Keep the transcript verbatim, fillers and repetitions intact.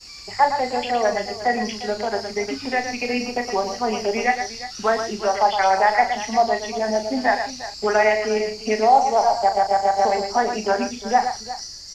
خلک دا شو د ستر مشکلات را رسیدگی صورت بگیرید که واسطه اداری باید اضافه شود. اگر شما در جریان هستید در ولایت هرات و سایت‌های اداری صورت